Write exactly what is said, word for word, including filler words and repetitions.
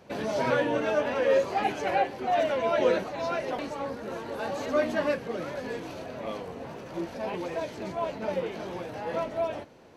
Straight ahead, please.